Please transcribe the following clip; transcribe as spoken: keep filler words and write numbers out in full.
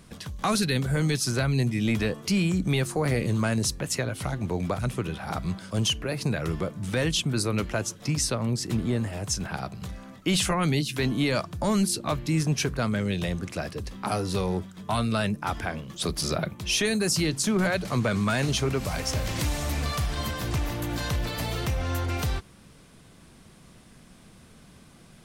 Außerdem hören wir zusammen in die Lieder, die mir vorher in meinen speziellen Fragenbogen beantwortet haben und sprechen darüber, welchen besonderen Platz die Songs in ihren Herzen haben. Ich freue mich, wenn ihr uns auf diesen Trip down Memory Lane begleitet, also online abhängen sozusagen. Schön, dass ihr zuhört und bei meiner Show dabei seid.